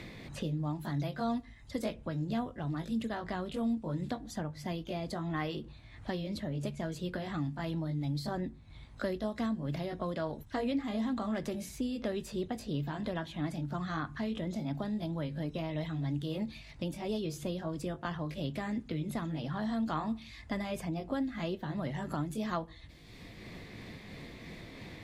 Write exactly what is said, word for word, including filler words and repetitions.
前往梵蒂岡出席榮休羅馬天主教教宗本篤十六世嘅葬禮，法院隨即就此舉行閉門聆訊。據多家媒體嘅報導，法院喺香港律政司對此不持反對立場嘅情況下，批准陳日君領回佢嘅旅行文件，並且喺一月四號至到八號期間短暫離開香港。但係陳日君喺返回香港之後，